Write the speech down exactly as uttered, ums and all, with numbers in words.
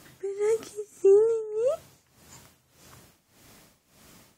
Será que sim, Nenê?